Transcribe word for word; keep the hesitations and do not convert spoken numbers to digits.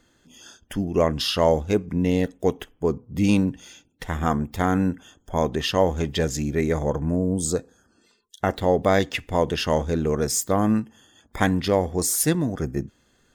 تورانشاه ابن قطب الدین تهمتن پادشاه جزیره هرمز، اتابک پادشاه لرستان، پنجاه و سه مورد